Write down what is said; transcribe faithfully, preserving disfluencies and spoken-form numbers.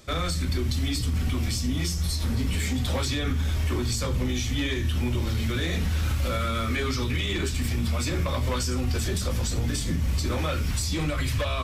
Est-ce que tu es optimiste ou plutôt pessimiste? Si tu me dis que tu finis troisième, tu aurais dit ça au premier juillet et tout le monde aurait rigolé. Euh, mais aujourd'hui, si tu finis troisième, par rapport à la saison que tu as fait, tu seras forcément déçu. C'est normal. Si on n'arrive pas